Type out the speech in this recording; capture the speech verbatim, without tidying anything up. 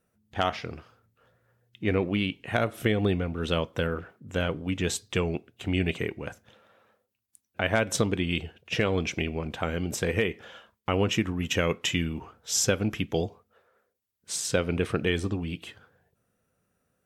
passion. You know, we have family members out there that we just don't communicate with. I had somebody challenge me one time and say, hey, I want you to reach out to seven people, seven different days of the week,